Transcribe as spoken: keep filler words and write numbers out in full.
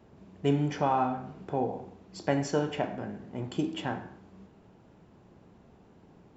Lim Chuan Poh Spencer Chapman and Kit Chan